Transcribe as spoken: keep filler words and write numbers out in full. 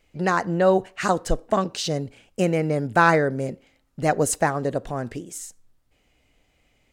not know how to function in an environment that was founded upon peace.